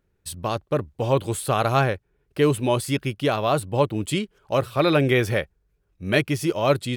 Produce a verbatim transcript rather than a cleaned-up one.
اس بات پر بہت غصہ آ رہا ہے کہ اس موسیقی کی آواز بہت اونچی اور خلل انگیز ہے۔ میں کسی اور چیز